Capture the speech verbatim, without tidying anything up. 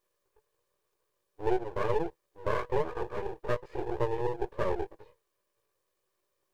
Nebenbei war er an einem Taxiunternehmen beteiligt.